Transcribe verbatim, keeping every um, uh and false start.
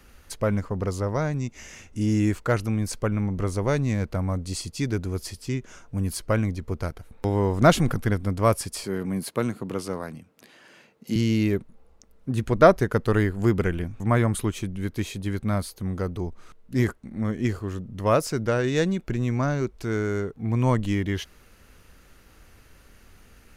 муниципальных образований, и в каждом муниципальном образовании там от десяти до двадцати муниципальных депутатов. В нашем конкретно двадцать муниципальных образований. И депутаты, которые их выбрали, в моем случае в две тысячи девятнадцатом году, их, их уже двадцать, да, и они принимают э, многие решения.